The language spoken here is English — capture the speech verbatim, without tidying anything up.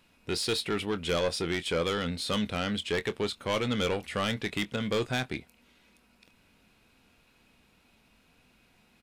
The sisters were jealous of each other, and sometimes Jacob was caught in the middle, trying to keep them both happy.